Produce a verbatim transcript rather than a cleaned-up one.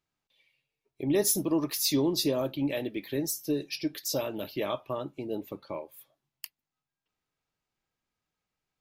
Im letzten Produktionsjahr ging eine begrenzte Stückzahl nach Japan in den Verkauf.